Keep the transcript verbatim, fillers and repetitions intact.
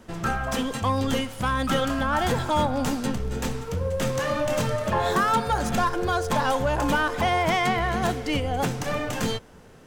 to only find you're not at home. How must I, must I wear my hair, dear?